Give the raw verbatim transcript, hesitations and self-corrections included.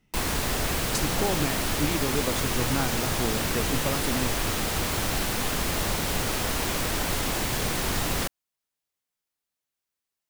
Siccome lì doveva soggiornare la corte, il palazzo non è